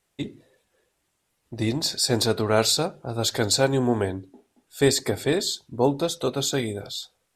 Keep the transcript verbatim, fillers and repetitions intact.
Dins, sense aturar-se a descansar ni un moment, fes que fes voltes totes seguides.